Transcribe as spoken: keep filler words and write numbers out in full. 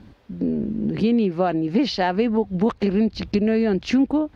hini van ve shave bu bu qirin chikino yon chunko